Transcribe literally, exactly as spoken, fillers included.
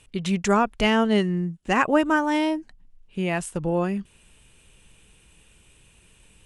Did you drop down in that way, my lad? He asked the boy.